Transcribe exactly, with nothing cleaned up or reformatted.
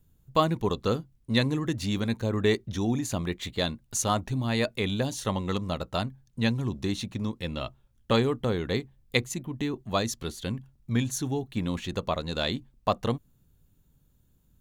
ജപ്പാന് പുറത്ത് ഞങ്ങളുടെ ജീവനക്കാരുടെ ജോലി സംരക്ഷിക്കാൻ സാധ്യമായ എല്ലാ ശ്രമങ്ങളും നടത്താൻ ഞങ്ങൾ ഉദ്ദേശിക്കുന്നു എന്ന് ടൊയോട്ടയുടെ executive vice president Mitsuo Kinoshita പറഞ്ഞതായി പത്രം